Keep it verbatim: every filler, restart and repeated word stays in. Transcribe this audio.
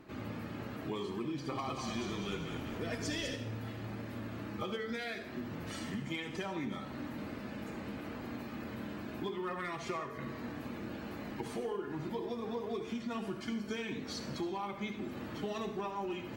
was release the hostages and live in. That's it. Other than that, you can't tell me nothing. Look at Reverend Al Sharpton. Before, look, look, look, look, he's known for two things to a lot of people. Tawana Brawley